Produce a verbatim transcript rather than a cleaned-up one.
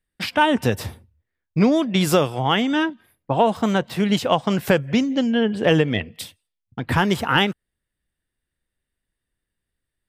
gestaltet. Nun, diese Räume brauchen natürlich auch ein verbindendes Element. Man kann nicht einfach